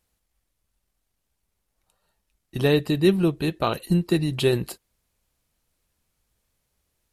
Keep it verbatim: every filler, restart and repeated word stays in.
Il a été développé par Intelligent.